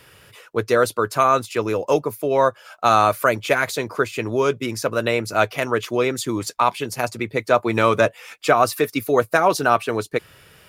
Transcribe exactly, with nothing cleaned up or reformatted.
with Darius Bertans, Jahlil Okafor, uh, Frank Jackson, Christian Wood being some of the names, uh, Kenrich Williams, whose options has to be picked up. We know that Ja's fifty-four thousand option was picked